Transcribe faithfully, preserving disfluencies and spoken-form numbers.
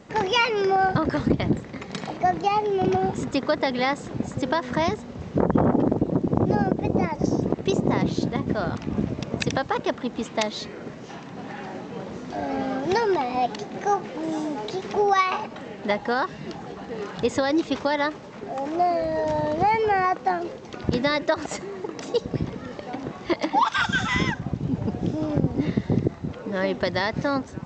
Courgette, maman. Encore courgette. Courgette, maman. C'était quoi ta glace? C'était pas fraise? Non, pistache. Pistache, d'accord. C'est papa qui a pris pistache. Euh, non, mais qui couait. D'accord. Et Sohan, il fait quoi là? euh, non, non, non, attends. Il est dans la tente. Non, il n'est pas dans la tente.